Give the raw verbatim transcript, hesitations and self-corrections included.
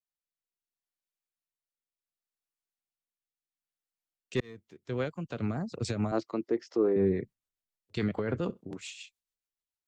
Que te, te voy a contar más, o sea, más contexto de que me acuerdo. Ush.